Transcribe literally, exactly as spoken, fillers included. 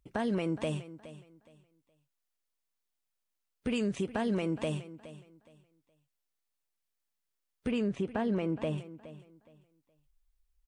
Principalmente. Principalmente.